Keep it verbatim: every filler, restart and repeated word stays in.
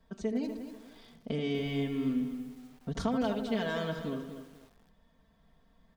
רצינית. והתחלנו להבין שנייה לאן אנחנו